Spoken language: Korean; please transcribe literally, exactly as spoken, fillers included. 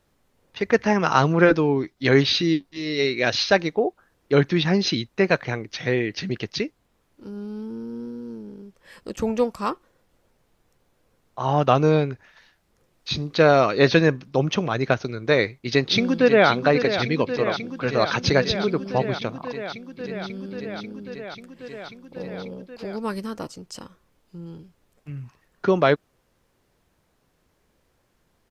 피크타임은 아무래도 열 시가 시작이고 열두 시, 한 시 이때가 그냥 제일 재밌겠지? 음, 종종 가? 아, 나는 진짜 예전에 엄청 많이 갔었는데 이젠 음, 친구들이랑 안 가니까 재미가 없더라고. 그래서 나 같이 갈 친구들 구하고 있잖아. 어, 궁금하긴 하다, 진짜. 음. 음. 그거 말고